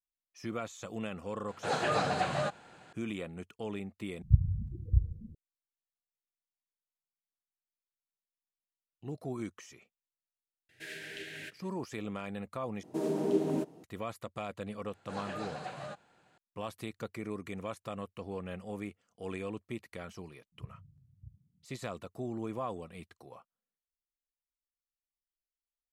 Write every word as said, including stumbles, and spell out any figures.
Syvässä unen horroksessa hyljännyt olin tien. Luku yksi. Surusilmäinen kaunis vastapäätäni odottamaan vuoroa. Plastiikkakirurgin vastaanottohuoneen ovi oli ollut pitkään suljettuna. Sisältä kuului vauvan itkua.